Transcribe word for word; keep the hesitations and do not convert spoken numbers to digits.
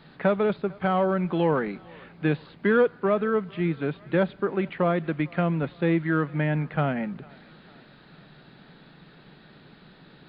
covetous of power and glory, this spirit brother of Jesus desperately tried to become the Savior of mankind.